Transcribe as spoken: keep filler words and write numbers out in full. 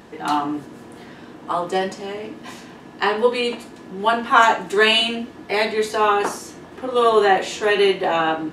Um, al dente. And we'll be one pot, drain, add your sauce, put a little of that shredded um,